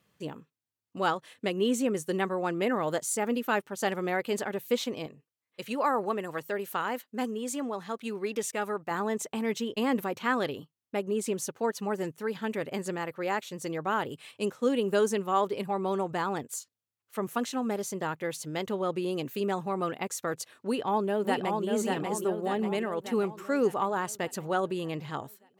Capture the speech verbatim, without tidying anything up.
Magnesium. Well, magnesium is the number one mineral that seventy-five percent of Americans are deficient in. If you are a woman over thirty-five, magnesium will help you rediscover balance, energy, and vitality. Magnesium supports more than three hundred enzymatic reactions in your body, including those involved in hormonal balance. From functional medicine doctors to mental well-being and female hormone experts, we all know that we magnesium know that is the one mineral to improve all aspects of well-being and health.